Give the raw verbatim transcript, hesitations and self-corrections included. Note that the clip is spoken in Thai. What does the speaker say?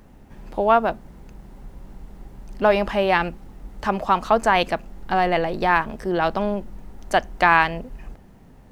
เพราะว่าแบบเรายังพยายามทำความเข้าใจกับอะไรหลายๆอย่างคือเราต้องจัดการ